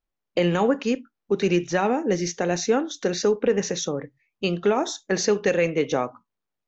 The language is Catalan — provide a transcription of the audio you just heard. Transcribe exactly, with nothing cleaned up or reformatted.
El nou equip utilitzava les instal·lacions del seu predecessor, inclòs el seu terreny de joc.